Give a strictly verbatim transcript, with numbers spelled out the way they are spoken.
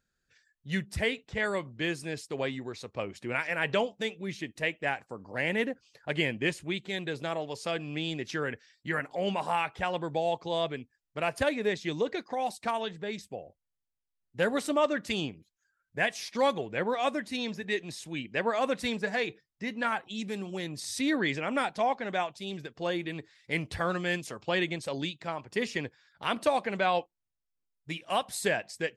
you take care of business the way you were supposed to. And I, and I don't think we should take that for granted. Again, this weekend does not all of a sudden mean that you're an, you're an Omaha caliber ball club. And, but I tell you this, you look across college baseball, there were some other teams that struggled. There were other teams that didn't sweep. There were other teams that, hey, did not even win series. And I'm not talking about teams that played in, in tournaments or played against elite competition. I'm talking about the upsets that